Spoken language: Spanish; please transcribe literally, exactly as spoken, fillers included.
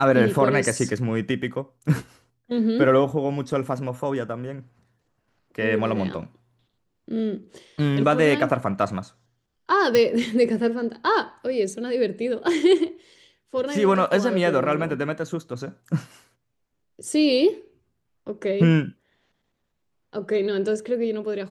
A ver, el Y Fortnite que sí que es puedes... muy típico, pero Ujú. luego juego mucho el Phasmophobia también, que Ni mola un idea. montón. Mm. Mm, El Va de Fortnite. cazar fantasmas. Ah, de, de, de cazar fantasmas. Ah, oye, suena divertido. Fortnite Sí, nunca he bueno, es de jugado, miedo, realmente, pero. te metes sustos, ¿eh? Sí, ok. Mm, ok, no, entonces creo que yo no podría